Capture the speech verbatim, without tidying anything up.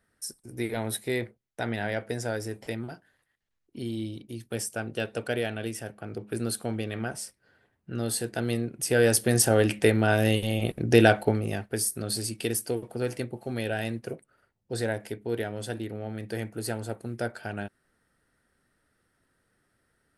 S- Digamos que también había pensado ese tema y, y pues tam- ya tocaría analizar cuándo pues nos conviene más. No sé también si habías pensado el tema de, de la comida, pues no sé si quieres todo, todo el tiempo comer adentro o será que podríamos salir un momento, ejemplo, si vamos a Punta Cana.